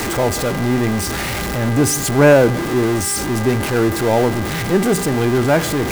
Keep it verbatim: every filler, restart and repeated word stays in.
twelve-step meetings, and this thread is, is being carried through all of them. Interestingly, there's actually a